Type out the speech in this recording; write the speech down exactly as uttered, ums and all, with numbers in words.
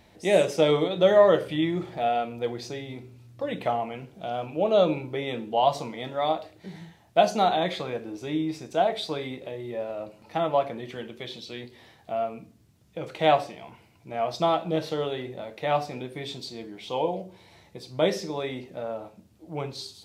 Yeah, so there are a few um, that we see pretty common. Um, one of them being blossom end rot. Mm-hmm. That's not actually a disease. It's actually a uh, kind of like a nutrient deficiency um, of calcium. Now, it's not necessarily a calcium deficiency of your soil. It's basically uh, when